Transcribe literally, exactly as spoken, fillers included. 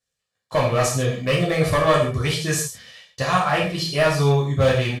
Komm, du hast eine Menge, Menge Follower, du berichtest da eigentlich eher so über den